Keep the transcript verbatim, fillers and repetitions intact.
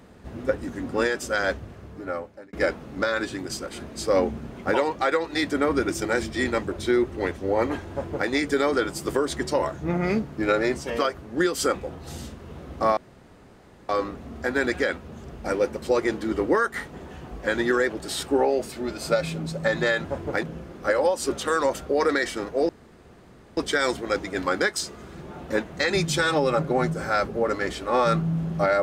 that you can glance at, you know, and again, managing the session. So I don't I don't need to know that it's an S G number two point one. I need to know that it's the Verse guitar. Mm-hmm. You know what I mean? Same. It's like real simple. Uh, um, and then again, I let the plugin do the work, and then you're able to scroll through the sessions. And then I I also turn off automation on all the channels when I begin my mix, and any channel that I'm going to have automation on, I have